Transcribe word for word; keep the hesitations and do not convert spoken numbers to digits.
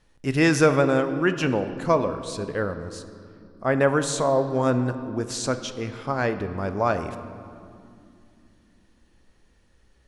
"It is of an original color," said Aramis. "I never saw one with such a hide in my life."